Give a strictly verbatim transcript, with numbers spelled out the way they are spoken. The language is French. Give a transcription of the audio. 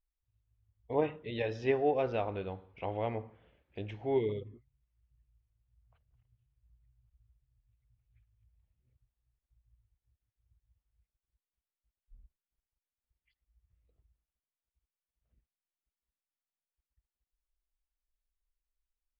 Ouais, et il y a zéro hasard dedans, genre vraiment. Et du coup, euh,